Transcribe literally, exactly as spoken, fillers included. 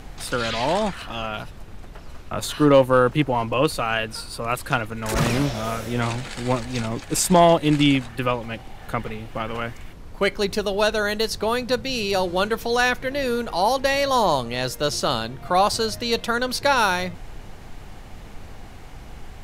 at all. Uh, uh, screwed over people on both sides, so that's kind of annoying. Uh, you know, one, you know, a small indie development company, by the way. Quickly to the weather, and it's going to be a wonderful afternoon all day long as the sun crosses the Eternum sky.